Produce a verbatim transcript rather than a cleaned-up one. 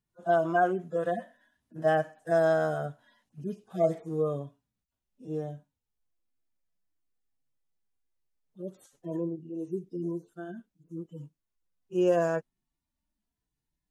uh, married daughter that uh, did quite well. Yeah. What's her name again? Is it Jennifer? Okay. Yeah.